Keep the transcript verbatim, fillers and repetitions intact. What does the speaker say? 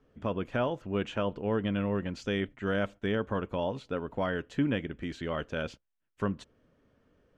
Public Health, which helped Oregon and Oregon State draft their protocols that require two negative P C R tests from